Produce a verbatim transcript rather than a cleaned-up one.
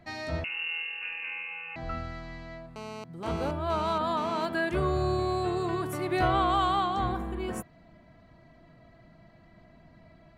Благодарю Тебя, Христос.